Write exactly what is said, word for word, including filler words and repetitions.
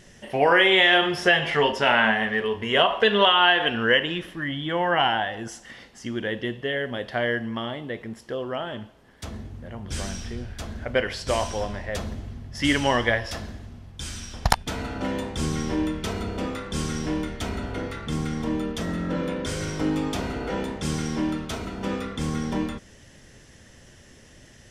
four A M Central Time. It'll be up and live and ready for your eyes. See what I did there? My tired mind, I can still rhyme. That almost rhymed too. I better stop while I'm ahead. See you tomorrow, guys.